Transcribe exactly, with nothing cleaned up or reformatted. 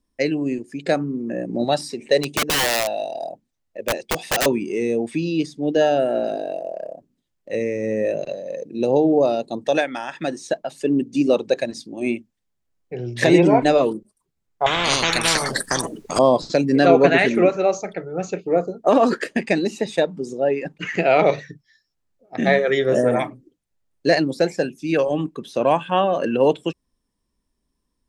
حلو. وفي كم ممثل تاني كده بقى تحفة قوي. آه، وفي اسمه ده آه، اللي هو كان طالع مع احمد السقا في فيلم الديلر ده، كان اسمه ايه؟ خالد الديلر. النبوي. اه كان اه خالد ايه ده، هو النبوي كان برضو في عايش في ال... الوقت ده اصلا؟ كان بيمثل في الوقت ده؟ اه كان لسه شاب صغير. اه، حاجه غريبه آه، الصراحه. لا المسلسل فيه عمق بصراحة، اللي هو تخش